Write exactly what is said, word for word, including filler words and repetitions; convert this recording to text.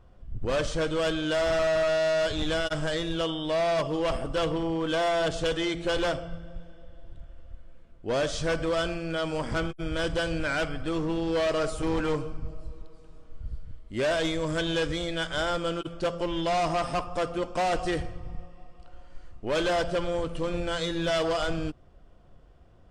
وأشهد أن لا إله إلا الله وحده لا شريك له وأشهد أن محمدًا عبده ورسوله يا أيها الذين آمنوا اتقوا الله حق تقاته ولا تموتن إلا وأنتم